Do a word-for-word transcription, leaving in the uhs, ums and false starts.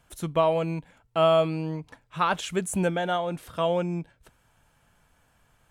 zu bauen, ähm, hart schwitzende Männer und Frauen